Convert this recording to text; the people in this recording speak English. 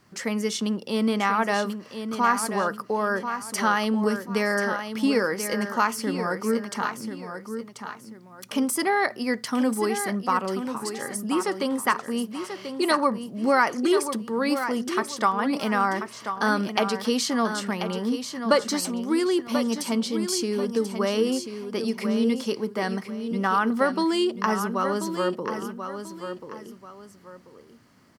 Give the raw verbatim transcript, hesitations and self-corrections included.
transitioning in and out of classwork or time with their peers in the classroom or a group time. Consider your tone of voice and bodily postures. These are things that we, you know, we're, we're at least briefly touched on in our um, educational training, but just really paying attention to the way that you communicate with them non-verbally as well as verbally.